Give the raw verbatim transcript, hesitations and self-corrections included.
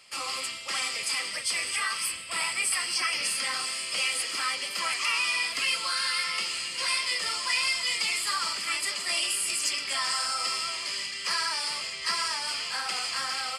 Cold weather, temperature drops, weather, sunshine or snow. There's a climate for everyone. Weather, the weather, there's all kinds of places to go. Oh, oh, oh, oh.